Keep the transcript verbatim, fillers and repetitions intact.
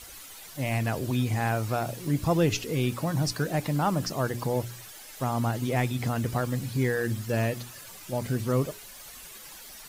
And uh, we have uh, republished a Cornhusker economics article from uh, the AggieCon department here that Walters wrote